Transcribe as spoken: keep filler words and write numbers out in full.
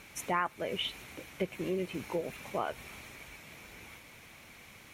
established the community golf club.